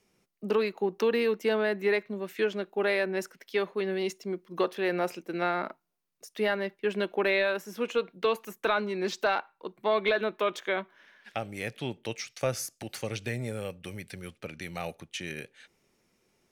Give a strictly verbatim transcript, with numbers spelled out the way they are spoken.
други култури. Отиваме директно в Южна Корея. Днеска такива хубави новини сте ми подготвили една след една. Стояне в Южна Корея. Се случват доста странни неща от моя гледна точка. Ами ето, точно това с потвърждение на думите ми от преди малко, че